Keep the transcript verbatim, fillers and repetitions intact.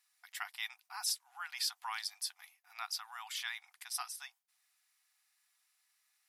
tracking. That's really surprising to me, and that's a real shame, because that's the